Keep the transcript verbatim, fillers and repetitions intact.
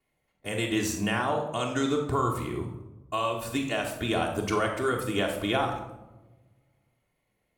And it is now under the purview of the F B I, the director of the F B I.